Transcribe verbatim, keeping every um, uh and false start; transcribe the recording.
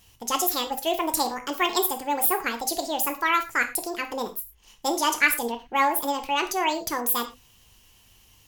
The judge's hand withdrew from the table, and for an instant the room was so quiet that you could hear some far-off clock ticking out the minutes. Then Judge Ostrander rose and in a peremptory tone said,